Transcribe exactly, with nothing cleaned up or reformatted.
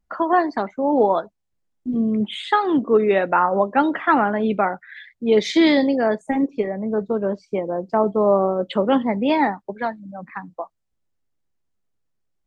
科幻小说我，嗯，上个月吧，我刚看完了一本儿也是那个《三体》的那个作者写的，叫做《球状闪电》，我不知道你有没有看过。